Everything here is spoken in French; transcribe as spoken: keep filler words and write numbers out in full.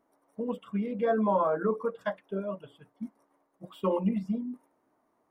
construit également un locotracteur de ce type pour son usine.